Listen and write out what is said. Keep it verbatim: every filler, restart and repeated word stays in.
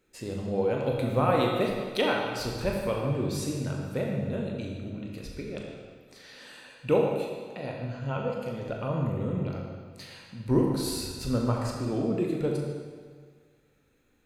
genom åren. Och varje vecka så träffar de just sina vänner i olika spel. Dock är den här veckan lite annorlunda. Brooks, som är Max bror, dyker plötsligt